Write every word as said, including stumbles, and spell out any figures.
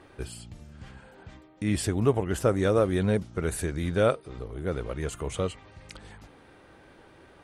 Y segundo, porque esta diada viene precedida, oiga, de varias cosas.